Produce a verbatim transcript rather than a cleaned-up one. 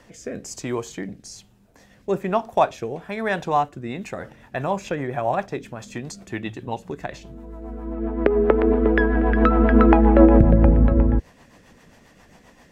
makes sense to your students? Well, if you're not quite sure, hang around till after the intro and I'll show you how I teach my students two-digit multiplication.